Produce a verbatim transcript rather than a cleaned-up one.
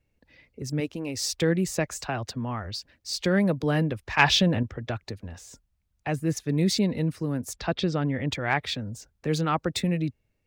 is making a sturdy sextile to Mars, stirring a blend of passion and productiveness. As this Venusian influence touches on your interactions, there's an opportunity